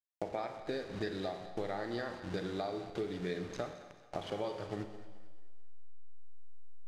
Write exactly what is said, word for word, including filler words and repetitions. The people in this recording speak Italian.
Fa parte della forania dell'Alto Livenza, a sua volta